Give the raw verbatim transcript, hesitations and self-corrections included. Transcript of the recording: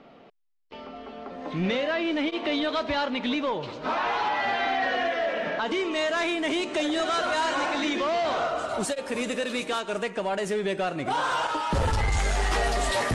मेरा ही नहीं कईयों का प्यार निकली वो, अजी मेरा ही नहीं कईयों का प्यार निकली वो, उसे खरीद कर भी क्या करते, कबाड़े से भी बेकार निकली।